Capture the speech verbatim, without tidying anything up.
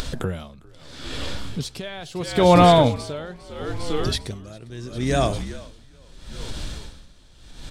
Background. Mister Cash, what's Cash, going what's on? Going, sir? Sir, sir? Just come by to visit with y'all.